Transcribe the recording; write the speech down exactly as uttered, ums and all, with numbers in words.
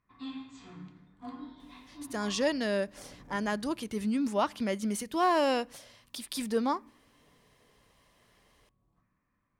C'était un jeune, euh, un ado qui était venu me voir, qui m'a dit « Mais c'est toi, euh, Kiff Kiff demain ?»